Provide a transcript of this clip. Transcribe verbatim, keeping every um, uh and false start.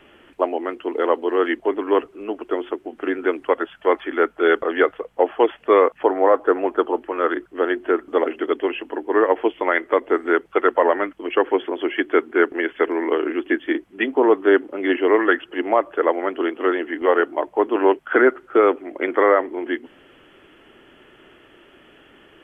La momentul elaborării codurilor nu putem să cuprindem toate situațiile de viață. Au fost formulate multe propuneri venite de la judecători și procurori, au fost înaintate de către Parlament și au fost însușite de Ministerul Justiției. Dincolo de îngrijorările exprimate la momentul intrării în vigoare a codurilor, cred că intrarea în vigoare